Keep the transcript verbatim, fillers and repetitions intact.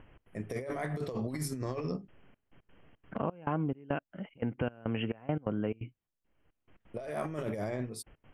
انت جاي معاك بتبويظ النهارده؟ اه يا عم، ليه لا؟ انت مش جعان ولا ايه؟ لا يا عم انا جعان بس.